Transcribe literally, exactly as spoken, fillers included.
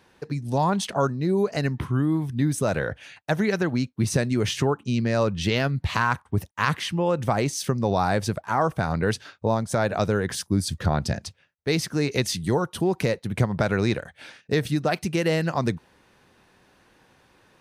We launched our new and improved newsletter. Every other week, we send you a short email jam-packed with actionable advice from the lives of our founders alongside other exclusive content. Basically, it's your toolkit to become a better leader. If you'd like to get in on the